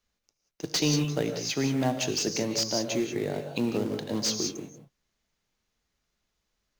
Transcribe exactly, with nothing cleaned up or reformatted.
The team played three matches against Nigeria, England and Sweden.